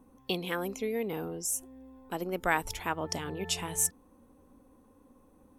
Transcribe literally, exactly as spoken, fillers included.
Inhaling through your nose, letting the breath travel down your chest,